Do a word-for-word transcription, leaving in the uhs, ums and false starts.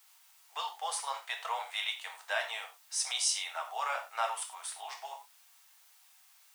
Был послан Петром Великим в Данию с миссией набора на русскую службу